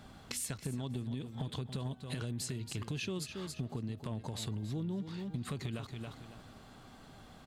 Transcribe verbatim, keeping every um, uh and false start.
certainement devenu entre-temps R M C quelque chose. On ne connaît pas encore son nouveau nom. Une fois que l'arc